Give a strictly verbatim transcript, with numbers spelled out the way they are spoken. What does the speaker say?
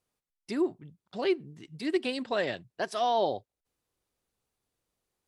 do play, do the game plan. That's all.